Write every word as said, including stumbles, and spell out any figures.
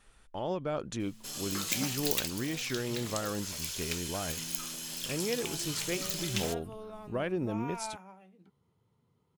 All about Duke were these usual and reassuring environs of his daily life, and yet it was his fate to behold, right in the midst of